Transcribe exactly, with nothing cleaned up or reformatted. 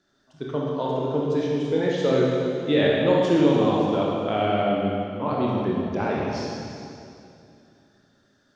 The comp after the competition was finished, so, yeah, not too long after, um, it might have even been days.